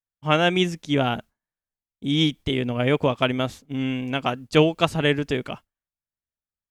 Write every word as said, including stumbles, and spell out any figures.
花水木はいいっていうのがよくわかります。うん、なんか浄化されるというか、